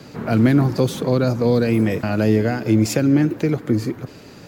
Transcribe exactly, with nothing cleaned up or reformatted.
Al menos dos horas, dos horas y media. A la llegada, inicialmente los principios.